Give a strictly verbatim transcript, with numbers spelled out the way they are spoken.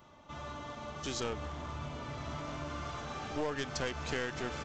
which is a Morgan type character.